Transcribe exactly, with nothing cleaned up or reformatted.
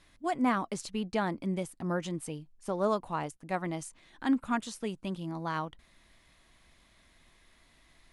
"What now is to be done in this emergency?" soliloquized the governess, unconsciously thinking aloud.